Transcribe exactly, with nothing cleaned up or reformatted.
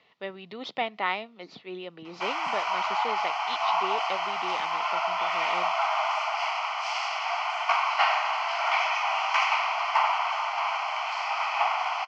when we do spend time, it's really amazing. But my sister is like each day, every day, I'm like talking to her, and